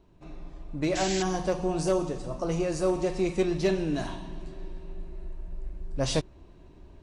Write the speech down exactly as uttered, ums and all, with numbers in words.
بأنها تكون زوجته، وقال هي زوجتي في الجنة، لا شك